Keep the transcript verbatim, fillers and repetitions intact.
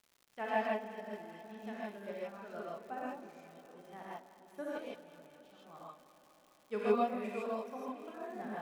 加沙战期间的以色列向以色列发射了八百五十枚火箭弹，三位平民伤亡。有关官员说，从